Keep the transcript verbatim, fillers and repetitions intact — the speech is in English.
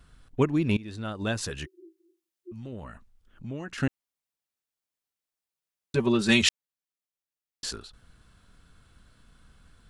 What we need is not less education, more, more training, civilization.